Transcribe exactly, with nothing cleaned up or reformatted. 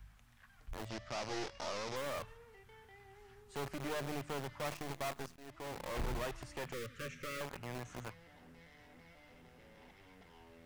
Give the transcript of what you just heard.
as you probably are aware of. So if you do have any further questions about this vehicle or would like to schedule a test drive, again, this is a